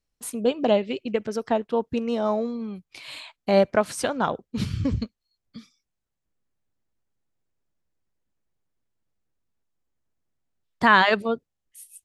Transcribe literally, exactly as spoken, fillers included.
assim, bem breve, e depois eu quero tua opinião, é, profissional. Tá, eu vou.